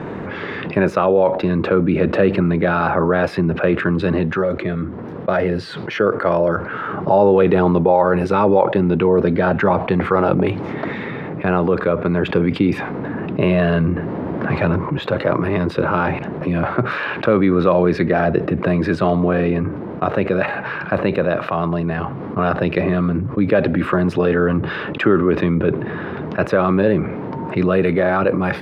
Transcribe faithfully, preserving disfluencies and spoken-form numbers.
And as I walked in, Toby had taken the guy harassing the patrons and had drug him by his shirt collar all the way down the bar. And as I walked in the door, the guy dropped in front of me. And I look up, and there's Toby Keith. And I kind of stuck out my hand and said hi. You know, Toby was always a guy that did things his own way, and I think of that. I think of that fondly now when I think of him. And we got to be friends later and toured with him, but that's how I met him. He laid a guy out at my